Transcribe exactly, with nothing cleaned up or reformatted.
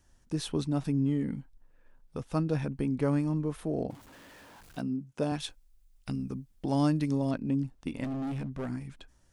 This was nothing new. The thunder had been going on before, and that and the blinding lightning the enemy had braved.